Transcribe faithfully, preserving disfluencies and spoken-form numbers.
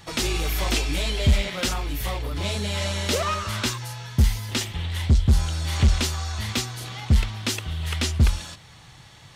I'll be here for a minute, but only for a minute.